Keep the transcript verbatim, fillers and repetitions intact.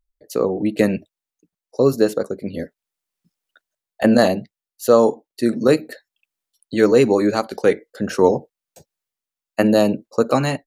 So we can close this by clicking here. And then, so to link your label, you have to click Control and then click on it